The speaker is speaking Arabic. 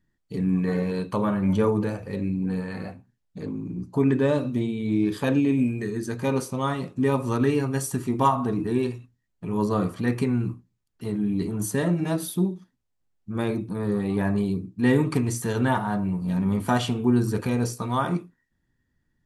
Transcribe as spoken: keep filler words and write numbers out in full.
ال- طبعا الجودة ال- ال- كل ده بيخلي الذكاء الاصطناعي ليه أفضلية بس في بعض الإيه الوظائف، لكن الإنسان نفسه ما يق- آه، يعني لا يمكن الاستغناء عنه. يعني ما ينفعش نقول الذكاء الاصطناعي